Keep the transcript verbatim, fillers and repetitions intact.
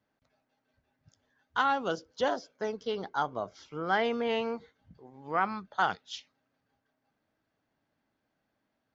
I was just thinking of a flaming rum punch.